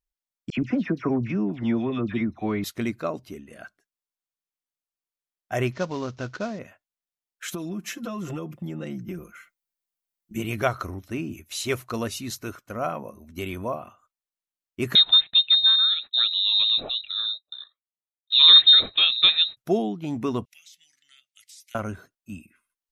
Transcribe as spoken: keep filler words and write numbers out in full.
Ефимыч трубил в него над рекой, скликал телят. А река была такая, что лучше, должно быть, не найдешь. Берега крутые, все в колосистых травах, в деревах. И полдень было пасмурно от старых ив.